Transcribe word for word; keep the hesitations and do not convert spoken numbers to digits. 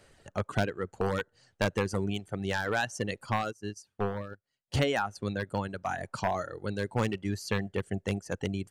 a credit report that there's a lien from the I R S, and it causes for chaos when they're going to buy a car, or when they're going to do certain different things that they need